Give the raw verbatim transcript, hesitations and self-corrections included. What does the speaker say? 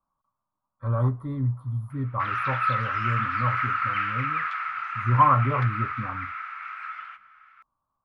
Elle a été utilisée par les forces aériennes nord-vietnamiennes durant la guerre du Viêt Nam.